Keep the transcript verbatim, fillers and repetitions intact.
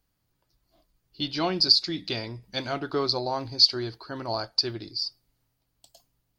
He joins a street gang and undergoes a long history of criminal activities.